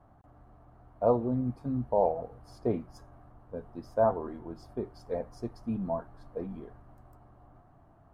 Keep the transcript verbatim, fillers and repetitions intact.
Elrington Ball states that the salary was fixed at sixty marks a year.